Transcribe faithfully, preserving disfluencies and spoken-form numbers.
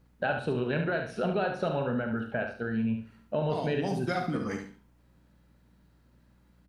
Absolutely. I'm glad, I'm glad someone remembers Pastorini. Almost oh, made it. Most definitely.